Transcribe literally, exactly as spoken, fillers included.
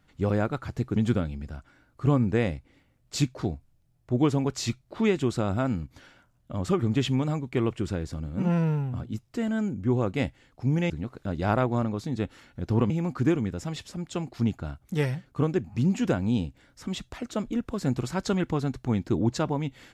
여야가 같았거든요. 민주당입니다. 그런데 직후 보궐선거 직후에 조사한 어, 서울경제신문 한국갤럽 조사에서는 음. 아, 이때는 묘하게 국민의힘 야라고 하는 것은 이제 더불어민주당은 그대로입니다. 삼십삼 점 구니까. 예. 그런데 민주당이 삼십팔 점 일 퍼센트로 사 점 일 퍼센트포인트 오차범위